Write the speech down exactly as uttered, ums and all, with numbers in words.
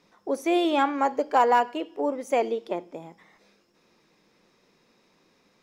उसे ही हम मध्यकाला की पूर्व शैली कहते हैं।